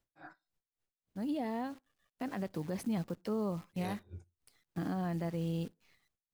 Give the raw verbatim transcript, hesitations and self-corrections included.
Oh iya, kan ada tugas nih aku tuh ya. Ya. Heeh, dari